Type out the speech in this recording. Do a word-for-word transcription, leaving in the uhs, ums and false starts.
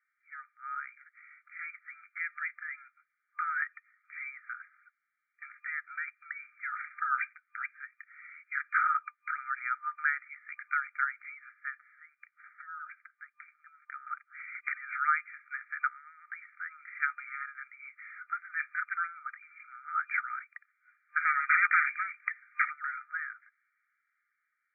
your life chasing everything but Jesus. Instead, make me your first pursuit, your top priority. I love Matthew six thirty-three. Jesus said, seek first the kingdom of God and his righteousness, and all these things shall be added unto you. Listen, there's nothing wrong with eating lunch, right? I mean, it helps think before you live.